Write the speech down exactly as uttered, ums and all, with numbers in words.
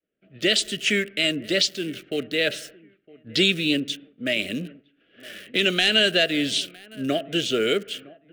destitute and destined for death, deviant man, in a manner that is not deserved,